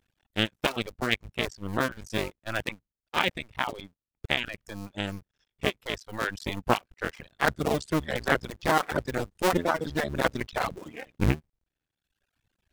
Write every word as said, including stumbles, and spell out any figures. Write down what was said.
and it felt like a break in case of emergency. And I think I think Howie panicked and, and hit case of emergency and brought Patricia in. After those two games, after the Cow, after the forty-niners game and after the Cowboy game. Mm-hmm.